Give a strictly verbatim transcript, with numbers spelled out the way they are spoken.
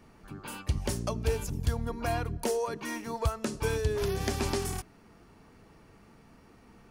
Nesse filme eu mero coadjuvante.